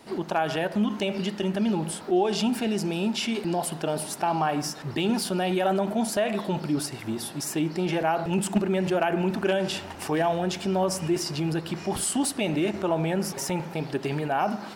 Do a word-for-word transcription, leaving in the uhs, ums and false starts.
o trajeto no tempo de trinta minutos. Hoje, infelizmente, nosso trânsito está mais denso, né, e ela não consegue cumprir o serviço. Isso aí tem gerado um descumprimento de horário muito grande. Foi aonde que nós decidimos aqui por suspender, pelo menos sem tempo determinado,